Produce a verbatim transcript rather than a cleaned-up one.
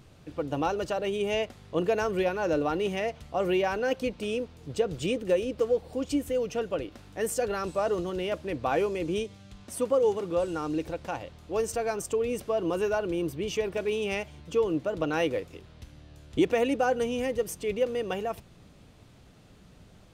पर धमाल मचा रही है। उनका नाम रियाना ललवानी है और रियाना की टीम जब जीत गई तो वो खुशी से उछल पड़ी। इंस्टाग्राम पर उन्होंने अपने बायो में भी सुपर ओवर गर्ल नाम लिख रखा है। वो इंस्टाग्राम स्टोरीज पर मजेदार मीम्स भी शेयर कर रही हैं जो उन पर बनाए गए थे। ये पहली बार नहीं है जब स्टेडियम में महिला